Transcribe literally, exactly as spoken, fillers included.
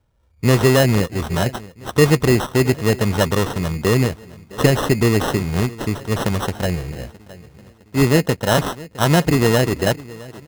Но желание узнать, что же происходит в этом заброшенном доме, чаще было сильнее чувства самосохранения. И в этот раз она привела ребят